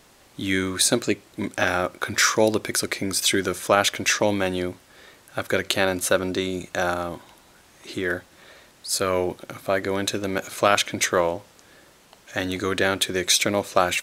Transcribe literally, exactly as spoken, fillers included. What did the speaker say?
you simply uh, control the Pixel Kings through the flash control menu. I've got a Canon seven D uh, here, so if I go into the flash control and you go down to the external flash